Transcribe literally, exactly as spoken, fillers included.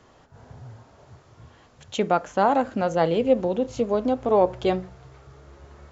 в чебоксарах на заливе будут сегодня пробки